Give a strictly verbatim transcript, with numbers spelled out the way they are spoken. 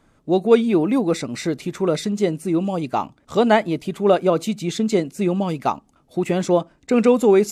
我国已有六个省市提出了深建自由贸易港，河南也提出了要积极深建自由贸易港。胡权说，郑州作为